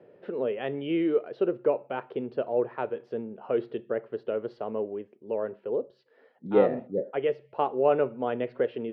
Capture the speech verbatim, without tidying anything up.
Definitely. And you sort of got back into old habits and hosted Breakfast Over Summer with Lauren Phillips. Yeah, um, yeah. I guess part one of my next question is,